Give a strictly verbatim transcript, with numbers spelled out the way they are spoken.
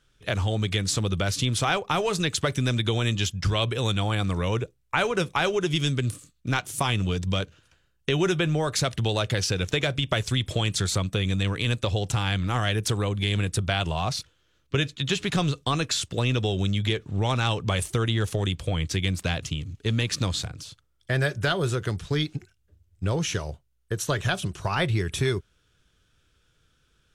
at home against some of the best teams. So I, I wasn't expecting them to go in and just drub Illinois on the road. I would have I would have even been not fine with, but it would have been more acceptable, like I said, if they got beat by three points or something and they were in it the whole time. And all right, it's a road game and it's a bad loss. But it, it just becomes unexplainable when you get run out by thirty or forty points against that team. It makes no sense. And that, that was a complete no-show. It's like, have some pride here, too.